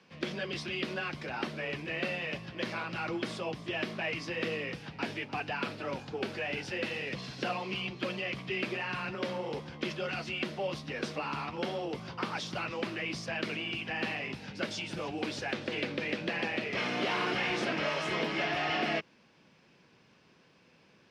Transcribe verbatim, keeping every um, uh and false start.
Když nemyslím na kraviny, nechám na Rusově pejzy, ať vypadám trochu crazy. Zalomím to někdy k ránu, když dorazím pozdě z vlámu, a až stanu nejsem línej, začít znovu jsem tím vinnej. Já nejsem rozuměj.